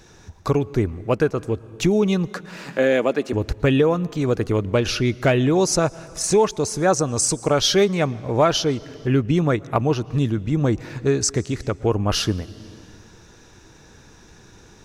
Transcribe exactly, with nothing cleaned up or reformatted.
крутым. Вот этот вот тюнинг, э, вот эти вот пленки, вот эти вот большие колеса, все, что связано с украшением вашей любимой, а может нелюбимой э, с каких-то пор машины.